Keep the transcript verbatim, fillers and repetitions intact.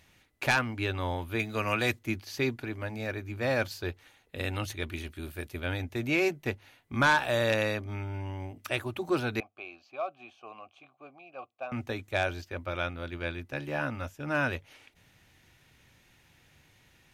cambiano, vengono letti sempre in maniere diverse, eh, non si capisce più effettivamente niente, ma eh, ecco, tu cosa ne pensi? Oggi sono cinquemilaottanta i casi, stiamo parlando a livello italiano, nazionale.